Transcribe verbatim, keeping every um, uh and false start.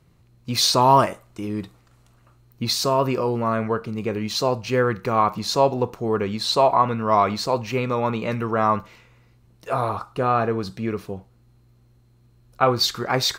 You saw it, dude. You saw the O-line working together. You saw Jared Goff. You saw Laporta. You saw Amon-Ra. You saw J-Mo on the end around. Oh, God, it was beautiful. I was scre- I, sc-